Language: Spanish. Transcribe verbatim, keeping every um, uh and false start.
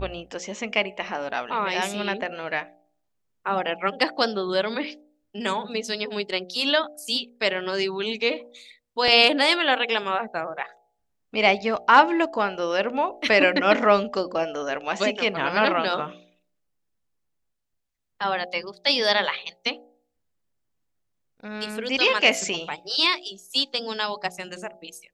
bonitos y hacen caritas adorables. Ay, me dan sí. una ternura. Ahora, ¿roncas cuando duermes? No, mi sueño es muy tranquilo, sí, pero no divulgue. Pues nadie me lo ha reclamado hasta ahora. Mira, yo hablo cuando duermo, pero no ronco cuando duermo, así bueno, que no, no ronco. No. Ahora, ¿te gusta ayudar a la gente? Mm, Disfruto diría más que de su sí. compañía y sí tengo una vocación de servicio.